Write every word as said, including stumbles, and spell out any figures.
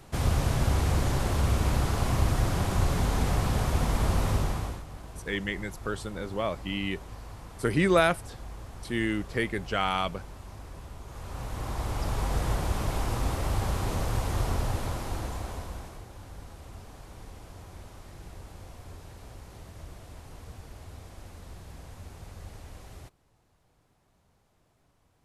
A maintenance person as well. He so he left to take a job